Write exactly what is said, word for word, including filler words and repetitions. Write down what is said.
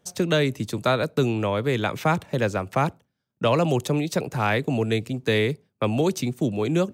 Trước đây thì chúng ta đã từng nói về lạm phát hay là giảm phát. Đó là một trong những trạng thái của một nền kinh tế mà mỗi chính phủ mỗi nước